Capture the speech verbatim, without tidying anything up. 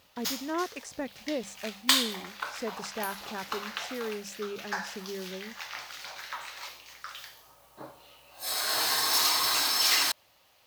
"I did not expect this of you," said the staff captain seriously and severely.